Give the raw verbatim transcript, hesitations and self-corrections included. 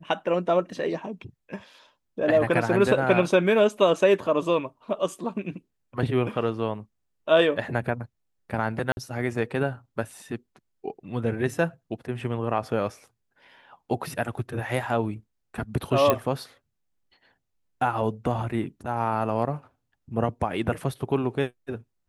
حتى لو انت عملتش اي حاجه. لا لا، احنا كنا كان مسمينه س... كنا عندنا مسمينه يا اسطى سيد خرزانه اصلا. ماشي بالخرزانة. ايوه. احنا كان كان عندنا بس حاجة زي كده، بس بت- مدرسة وبتمشي من غير عصاية اصلا. اقسم انا كنت دحيح اوي. كانت بتخش اه. الفصل، اقعد ظهري بتاع على ورا، مربع ايه ده الفصل كله كده.